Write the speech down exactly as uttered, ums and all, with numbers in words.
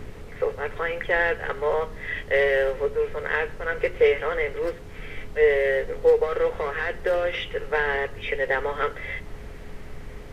صحبت خواهیم کرد. اما حضورتون عرض کنم که تهران امروز غبار رو خواهد داشت و پیشین دما هم